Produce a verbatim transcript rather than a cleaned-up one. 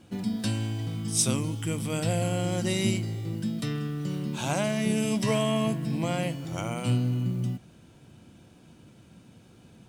So cleverly, how you broke my heart.